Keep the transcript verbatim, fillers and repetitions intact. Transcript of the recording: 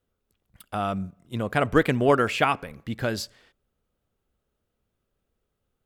um, you know, kind of brick and mortar shopping, because